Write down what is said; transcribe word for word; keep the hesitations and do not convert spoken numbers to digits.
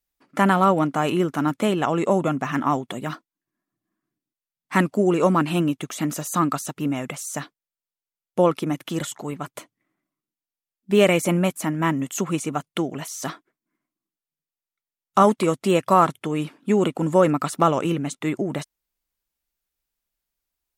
Tänä lauantai-iltana teillä oli oudon vähän autoja. Hän kuuli oman hengityksensä sankassa pimeydessä. Polkimet kirskuivat. Viereisen metsän männyt suhisivat tuulessa. Autiotie kaartui juuri kun voimakas valo ilmestyi uudestaan.